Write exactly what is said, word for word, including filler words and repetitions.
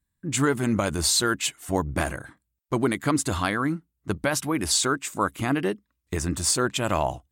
driven by the search for better. But when it comes to hiring, the best way to search for a candidate isn't to search at all.